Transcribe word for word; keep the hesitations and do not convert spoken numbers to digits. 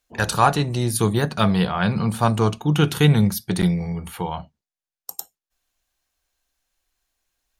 Er trat in die Sowjetarmee ein und fand dort gute Trainingsbedingungen vor.